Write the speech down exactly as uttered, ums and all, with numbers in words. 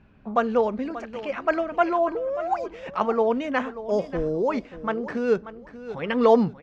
บอลโลนไม่รู้จักแค่บอลโลนบอลโลนเอาบอลโลนเนี่ยนะโอ้โหมันคือหอยนางรม